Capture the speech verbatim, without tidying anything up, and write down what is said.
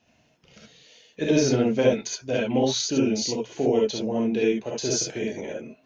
It is an event that most students look forward to one day participating in.